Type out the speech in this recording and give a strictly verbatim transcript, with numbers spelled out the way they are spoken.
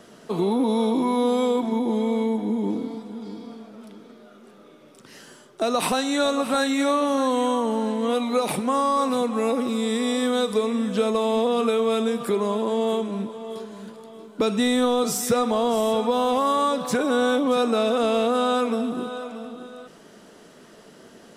الحي القيوم الرحمن الرحيم ذو الجلال والإكرام بديع السماوات والأرض